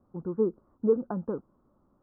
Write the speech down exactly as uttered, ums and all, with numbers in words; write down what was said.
thú vị, những ấn tượng.